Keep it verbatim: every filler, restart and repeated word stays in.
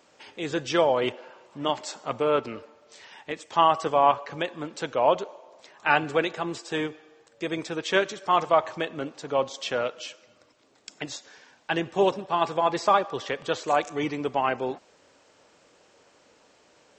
is a joy, not a burden. It's part of our commitment to God, and when it comes to giving to the church, it's part of our commitment to God's church. It's an important part of our discipleship, just like reading the Bible.